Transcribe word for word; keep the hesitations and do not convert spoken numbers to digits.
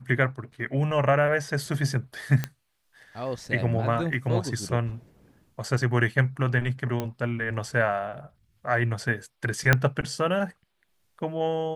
explicar porque uno rara vez es suficiente. Ah, o Y sea, es como más de más, un y como si focus group. son, o sea, si por ejemplo tenéis que preguntarle, no sé, a, hay, no sé, trescientas personas, como